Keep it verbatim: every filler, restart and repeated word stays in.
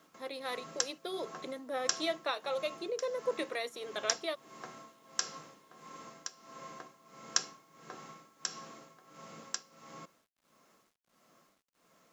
hari-hariku itu dengan bahagia, Kak. Kalau kayak gini kan aku depresi, ntar lagi aku